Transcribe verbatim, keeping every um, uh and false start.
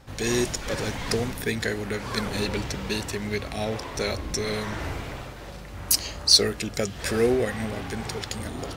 beat, but I don't think I would have been able to beat him without that um, Circle Pad Pro. I know I've been talking a lot